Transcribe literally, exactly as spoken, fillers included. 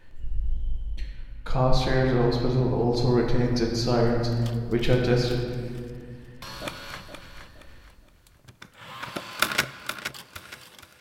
Carstairs Hospital also retains its sirens, which are tested.